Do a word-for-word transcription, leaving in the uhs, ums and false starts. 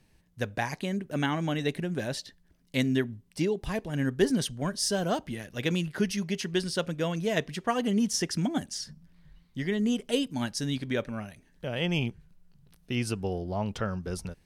the back end amount of money they could invest, and their deal pipeline and their business weren't set up yet. Like, I mean, could you get your business up and going? Yeah, but you're probably going to need six months. You're going to need eight months, and then you could be up and running. Yeah, any feasible long-term business